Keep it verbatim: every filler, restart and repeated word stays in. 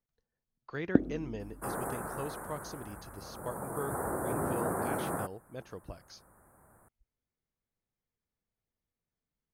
Greater Inman is within close proximity to the Spartanburg-Greenville-Asheville Metroplex.